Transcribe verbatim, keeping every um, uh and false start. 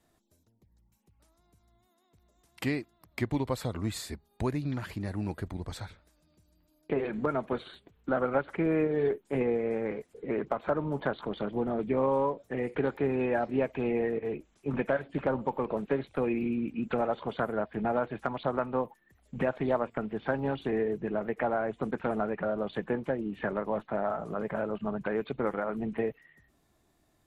¿Qué, qué pudo pasar, Luis? ¿Se puede imaginar uno qué pudo pasar? Eh, bueno, pues la verdad es que eh, eh, pasaron muchas cosas. Bueno, yo eh, creo que habría que intentar explicar un poco el contexto y, y todas las cosas relacionadas. Estamos hablando de hace ya bastantes años, eh, de la década, esto empezó en la década de los setenta y se alargó hasta la década de los noventa y ocho, pero realmente